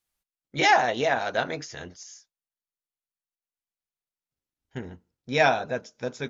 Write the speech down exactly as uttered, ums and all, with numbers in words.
Yeah, yeah, that makes sense. Hmm. Yeah, that's that's a